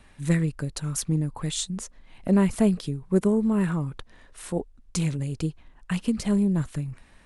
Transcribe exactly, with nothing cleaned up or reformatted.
Very good, ask me no questions, and I thank you with all my heart, for, dear lady, I can tell you nothing.